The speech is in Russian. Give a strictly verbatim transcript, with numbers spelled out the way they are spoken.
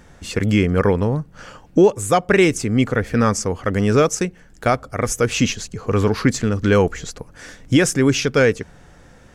Сергея Миронова о запрете микрофинансовых организаций как ростовщических, разрушительных для общества. Если вы считаете...